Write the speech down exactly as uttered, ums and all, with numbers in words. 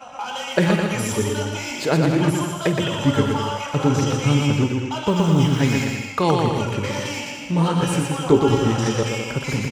ꯑꯩꯍꯥꯛꯅ ꯄꯥꯝꯖꯔꯤꯕ ꯆꯥꯟꯕꯤꯗꯨꯅ ꯑꯩꯕꯨ ꯂꯧꯕꯤꯒꯅꯨ꯫ ꯑꯗꯣꯝꯒꯤ ꯑꯉꯥꯡ ꯑꯗꯨ ꯄꯪꯉꯤ ꯍꯥꯏꯅ ꯀꯥꯎꯕ ꯉꯝꯈꯤꯕꯅꯤ꯫ ꯃꯍꯥꯛ ꯑꯁꯤ ꯇꯣꯞ-ꯇꯣꯞꯄꯤ ꯍꯥꯏꯕ ꯈꯛꯇꯅꯤ꯫